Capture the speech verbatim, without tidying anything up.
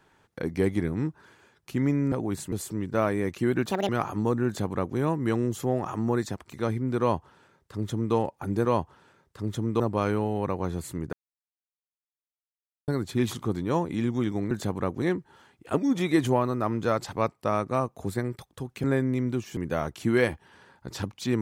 개기름 기민하고 있습니다. 예, 기회를 잡으면 앞머리를 잡으라고요. 명수홍 앞머리 잡기가 힘들어 당첨도 안 되러 당첨도 봐요라고 하셨습니다. 제일 싫거든요. 일구일공을 잡으라고요. 야무지게 좋아하는 남자 잡았다가 고생 톡톡 켈레님도 주십니다. 기회 잡지